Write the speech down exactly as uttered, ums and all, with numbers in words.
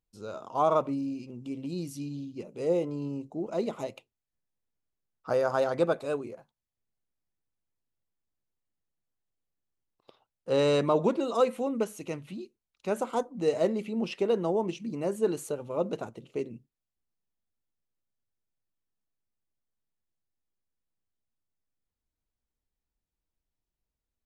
عربي، انجليزي، ياباني، كو اي حاجه. هي... هيعجبك قوي يعني. آه، موجود للايفون، بس كان في كذا حد قال لي في مشكله ان هو مش بينزل السيرفرات بتاعت الفيلم.